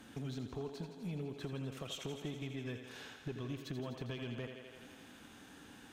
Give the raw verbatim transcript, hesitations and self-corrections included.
It was important, you know, to win the first trophy. It gave you the, the belief to go on to bigger and better.